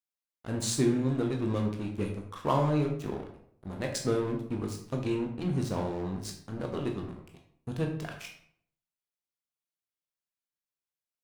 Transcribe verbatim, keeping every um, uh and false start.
And soon the little monkey gave a cry of joy, and the next moment he was hugging in his arms another little monkey that had dashed